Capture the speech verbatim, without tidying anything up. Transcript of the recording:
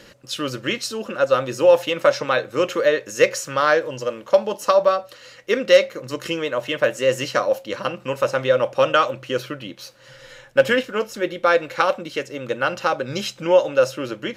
Through the Breach suchen. Also haben wir so auf jeden Fall schon mal virtuell sechsmal unseren Combo-Zauber im Deck. Und so kriegen wir ihn auf jeden Fall sehr sicher auf die Hand. Notfalls haben wir ja noch Ponder und Pierce Through Deeps. Natürlich benutzen wir die beiden Karten, die ich jetzt eben genannt habe, nicht nur, um das Through the Breach